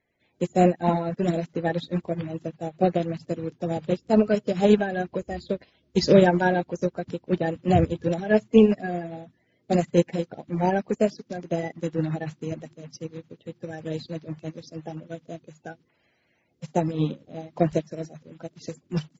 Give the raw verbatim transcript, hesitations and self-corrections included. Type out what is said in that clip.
hiszen a Dunaleszti város önkormányzata, a polgármester úr továbbra is támogatja a helyi vállalkozások, és olyan vállalkozók, akik ugyan nem itt Dunaharasztin, van a székhelyük a vállalkozásuknak, de, de Dunaharaszti érdekeltségük, úgyhogy továbbra is nagyon kedvesen támogatják ezt a, ezt a mi koncertsorozatunkat, és ez most